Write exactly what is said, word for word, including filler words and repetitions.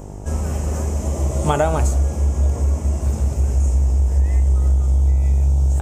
Mana mas?